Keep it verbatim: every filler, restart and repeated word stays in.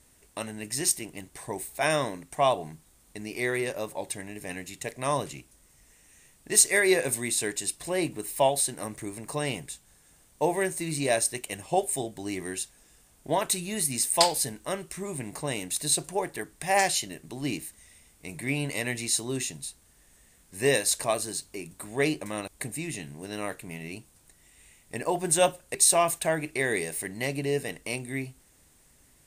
on an existing and profound problem in the area of alternative energy technology. This area of research is plagued with false and unproven claims. Overenthusiastic and hopeful believers want to use these false and unproven claims to support their passionate belief in green energy solutions. This causes a great amount of confusion within our community and opens up a soft target area for negative and angry